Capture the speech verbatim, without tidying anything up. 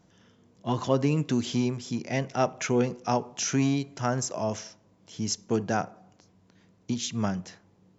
according to him he end up throwing out three tonnes of his product each month